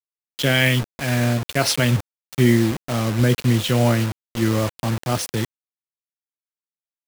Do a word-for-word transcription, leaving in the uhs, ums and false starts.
Jane and Kathleen, to uh, make me join your fantastic